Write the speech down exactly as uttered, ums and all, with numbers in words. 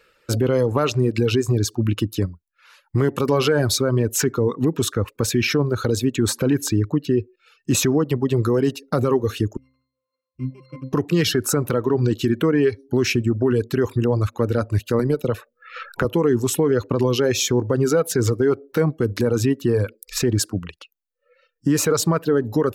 разбирая важные для жизни республики темы. Мы продолжаем с вами цикл выпусков, посвященных развитию столицы Якутии, и сегодня будем говорить о дорогах Якутии. Крупнейший центр огромной территории, площадью более трех миллионов квадратных километров, который в условиях продолжающейся урбанизации задает темпы для развития всей республики. Если рассматривать город